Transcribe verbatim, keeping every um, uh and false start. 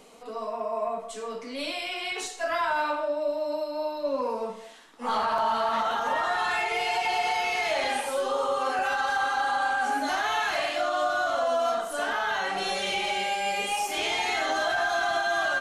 Топчут лишь траву, а по лесу раздается